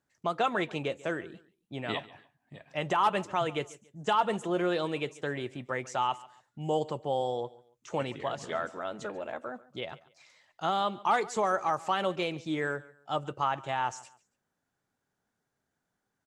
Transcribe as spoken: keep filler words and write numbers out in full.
Montgomery can get thirty, you know, yeah, yeah. and Dobbins probably gets, Dobbins literally only gets thirty if he breaks off multiple twenty plus yard runs or whatever. Yeah. Um, all right. So our, our final game here of the podcast,